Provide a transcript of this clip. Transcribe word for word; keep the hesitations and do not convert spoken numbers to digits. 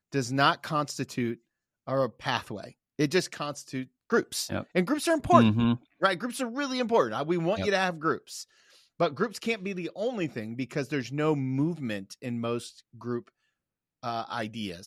does not constitute a pathway. It just constitutes groups. Yep. And groups are important, mm-hmm. right? Groups are really important. We want yep. you to have groups. But groups can't be the only thing because there's no movement in most group uh, ideas.